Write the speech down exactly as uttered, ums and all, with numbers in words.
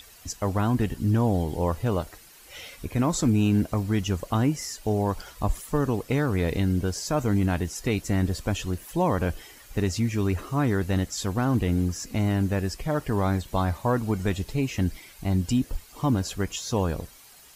a rounded knoll or hillock. It can also mean a ridge of ice or a fertile area in the southern United States and especially Florida that is usually higher than its surroundings and that is characterized by hardwood vegetation and deep humus-rich soil.